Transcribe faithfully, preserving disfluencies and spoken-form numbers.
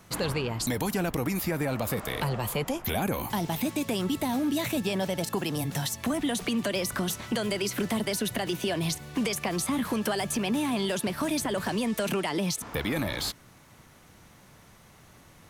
estos días. Me voy a la provincia de Albacete. ¿Albacete? Claro. Albacete te invita a un viaje lleno de descubrimientos, pueblos pintorescos, donde disfrutar de sus tradiciones, descansar junto a la chimenea en los mejores alojamientos rurales. ¿Te vienes?